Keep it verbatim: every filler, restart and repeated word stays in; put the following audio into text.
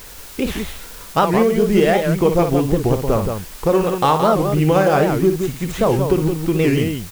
আমিও যদি একই কথা বলতে পারতাম, কারণ আমার বিমায় আয়ুর্বেদ চিকিৎসা অন্তর্ভুক্ত নেই।